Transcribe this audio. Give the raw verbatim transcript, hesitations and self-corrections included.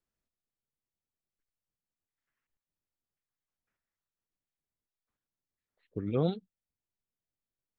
كلهم.